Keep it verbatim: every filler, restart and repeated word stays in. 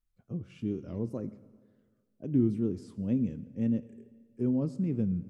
Oh shoot! I was like, that dude was really swinging, and it it wasn't even